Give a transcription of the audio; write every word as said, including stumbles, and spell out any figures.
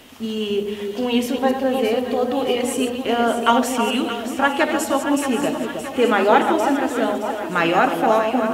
E com isso vai trazer todo esse uh, auxílio para que a pessoa consiga ter maior concentração, maior foco,